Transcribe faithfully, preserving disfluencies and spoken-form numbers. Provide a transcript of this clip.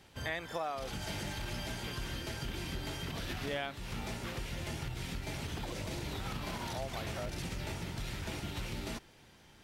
And clouds. Yeah. Oh my god.